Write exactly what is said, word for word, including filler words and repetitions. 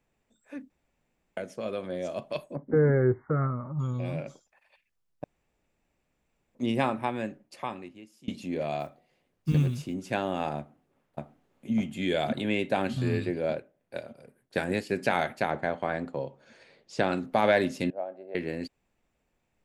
点错都没有。对，算了，嗯。呃，你像他们唱那些戏剧啊，什么嗯秦腔啊、啊豫剧啊，因为当时这嗯个呃蒋介石炸炸开花园口，像八百里秦窗这些人。